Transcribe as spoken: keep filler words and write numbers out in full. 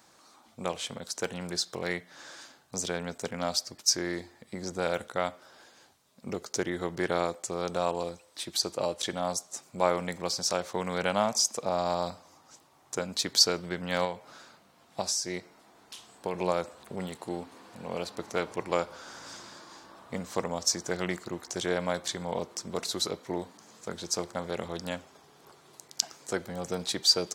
dalším externím displeji, zřejmě tedy nástupci X D R ka, do kterého by rád dal chipset A třináct Bionic vlastně z iPhoneu jedenáct a ten chipset by měl asi podle úniku, no respektive podle informací těch leakerů, kteří je mají přímo od borců z Apple, takže celkem věrohodně, tak by měl ten chipset